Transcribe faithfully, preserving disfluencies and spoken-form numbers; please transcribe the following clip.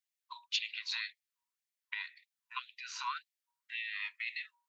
çok çekici bir noktası var. Ee, benim